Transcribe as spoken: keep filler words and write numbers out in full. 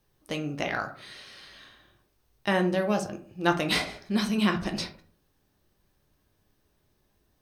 thing there. And there wasn't. Nothing, nothing happened.